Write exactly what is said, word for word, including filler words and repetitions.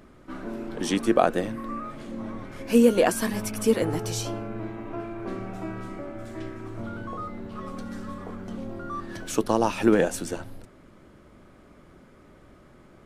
جيتي بعدين؟ هي اللي أصرت كتير إنها تجي. شو طالعة حلوة يا سوزان؟